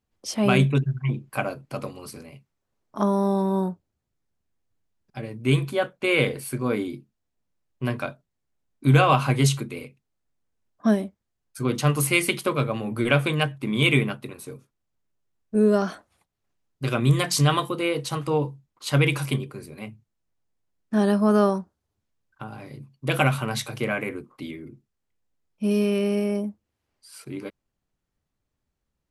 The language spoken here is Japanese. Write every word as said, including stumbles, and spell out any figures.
社員。バイトじゃないからだと思うんですよね。ああ、あれ、電気屋ってすごい、なんか、裏は激しくて、はい。すごいちゃんと成績とかがもうグラフになって見えるようになってるんですよ。うわ、だからみんな血まこでちゃんと喋りかけに行くんですよね。なるほど。はい。だから話しかけられるっていう、へえ。そういう